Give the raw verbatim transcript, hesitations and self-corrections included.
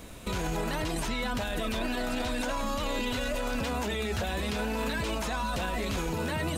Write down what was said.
Nani